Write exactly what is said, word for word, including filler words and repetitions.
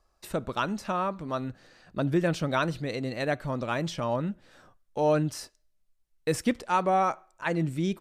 verbrannt habe. Man, man will dann schon gar nicht mehr in den Ad-Account reinschauen. Und es gibt aber einen Weg,